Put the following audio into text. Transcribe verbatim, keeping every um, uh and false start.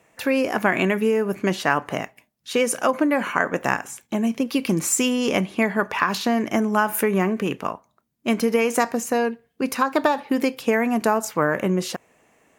three of our interview with Michelle Pick. She has opened her heart with us, and I think you can see and hear her passion and love for young people. In today's episode, we talk about who the caring adults were in Michelle.